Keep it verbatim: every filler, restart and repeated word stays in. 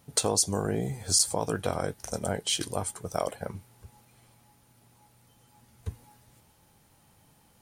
Tells Marie his father died the night she left without him.